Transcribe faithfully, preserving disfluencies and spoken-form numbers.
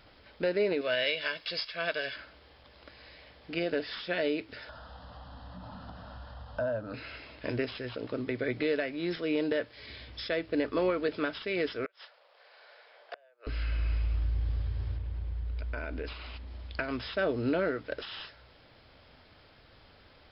But anyway, I just try to get a shape. Um, and this isn't going to be very good. I usually end up shaping it more with my scissors. Um, I just, I'm so nervous.